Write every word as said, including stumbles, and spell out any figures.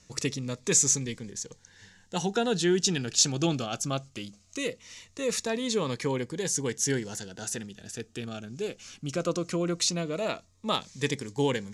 目的になって進んでいくんですよ。だ他のじゅういちにんの騎士もどんどん集まっていって、でふたり以上の協力ですごい強い技が出せるみたいな設定もあるんで、味方と協力しながら、まあ、出てくるゴーレム